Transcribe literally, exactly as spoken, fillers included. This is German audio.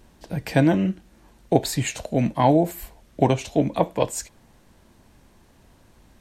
Erkennen, ob sie stromauf- oder stromabwärts geht.